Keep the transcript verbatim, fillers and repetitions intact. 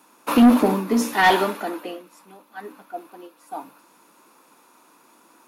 In full, this album contains no unaccompanied songs.